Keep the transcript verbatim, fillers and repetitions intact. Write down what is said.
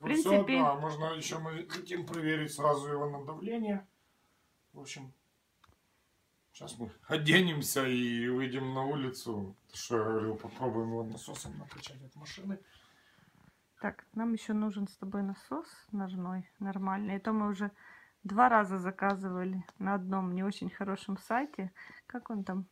В принципе... Все, да, можно еще мы хотим проверить сразу его на давление. В общем, сейчас мы оденемся и выйдем на улицу. Что я говорил, попробуем его насосом накачать от машины. Так, нам еще нужен с тобой насос ножной, нормальный. Это мы уже два раза заказывали на одном не очень хорошем сайте. Как он там?